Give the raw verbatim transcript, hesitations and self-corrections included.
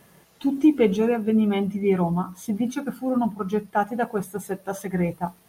Tutti i peggiori avvenimenti di Roma si dice che furono progettati da questa setta segreta.